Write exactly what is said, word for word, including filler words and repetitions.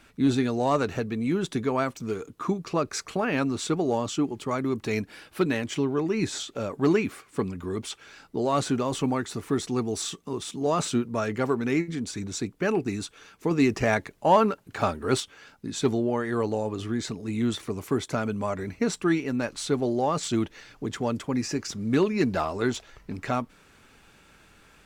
Using a law that had been used to go after the Ku Klux Klan, the civil lawsuit will try to obtain financial release, uh, relief from the groups. The lawsuit also marks the first civil lawsuit by a government agency to seek penalties for the attack on Congress. The Civil War-era law was recently used for the first time in modern history in that civil lawsuit, which won twenty-six million dollars in comp.